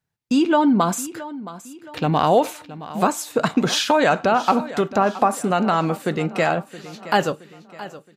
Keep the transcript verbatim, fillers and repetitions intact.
Elon Musk, Klammer auf, was für ein bescheuerter, aber total passender Name für den Kerl. Also,